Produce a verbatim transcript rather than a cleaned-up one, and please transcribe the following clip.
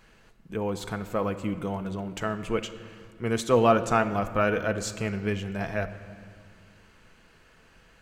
it always kind of felt like he would go on his own terms, which, I mean, there's still a lot of time left, but I, I just can't envision that happening.